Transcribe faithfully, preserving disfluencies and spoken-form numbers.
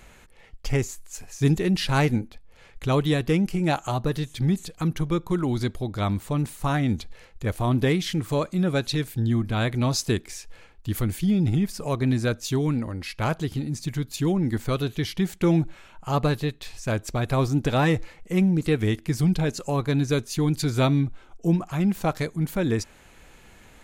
Tests sind entscheidend. Claudia Denkinger arbeitet mit am Tuberkuloseprogramm von FIND, der Foundation for Innovative New Diagnostics. Die von vielen Hilfsorganisationen und staatlichen Institutionen geförderte Stiftung arbeitet seit zweitausenddrei eng mit der Weltgesundheitsorganisation zusammen, um einfache und verlässliche